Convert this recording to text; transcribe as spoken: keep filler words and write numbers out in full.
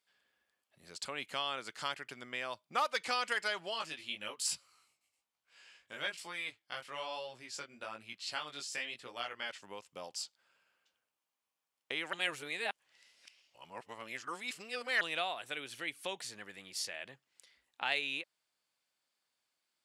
And he says, Tony Khan is a contract in the mail. Not the contract I wanted, he notes. And eventually, after all he's said and done, he challenges Sammy to a ladder match for both belts. He remembers me that. I thought he was very focused in everything he said. I...